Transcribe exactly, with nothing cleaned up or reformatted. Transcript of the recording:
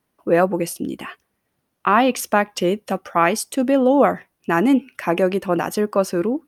외워보겠습니다. I expected the price to be lower. 나는 가격이 더 낮을 것으로